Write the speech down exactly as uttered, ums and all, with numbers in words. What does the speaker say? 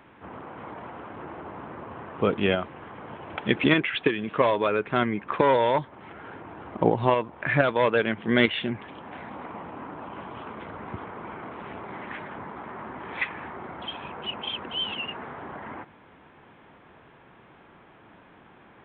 But yeah, if you're interested and you call, by the time you call, I will have, have all that information.